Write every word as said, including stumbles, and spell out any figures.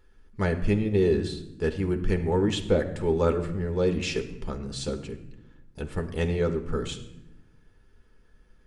My opinion is that he would pay more respect to a letter from your ladyship upon this subject than from any other person.